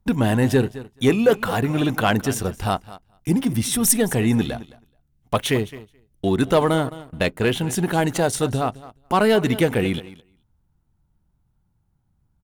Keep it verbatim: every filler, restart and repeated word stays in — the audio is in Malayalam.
മാനേജർ എല്ലാ കാര്യങ്ങളിലും കാണിച്ച ശ്രദ്ധ എനിക്ക് വിശ്വസിക്കാൻ കഴിയുന്നില്ല. പക്ഷേ ഒരു തവണ ഡെക്കറേഷൻസിന് കാണിച്ച അശ്രദ്ധ പറയാതിരിക്കാൻ കഴിയില്ല.